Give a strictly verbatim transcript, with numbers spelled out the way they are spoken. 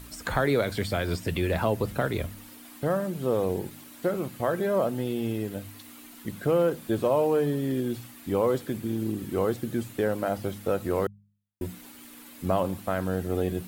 cardio exercises to do to help with cardio. In terms of, in terms of cardio, I mean, you could, there's always, you always could do, you always could do Stairmaster stuff, you always do mountain climbers related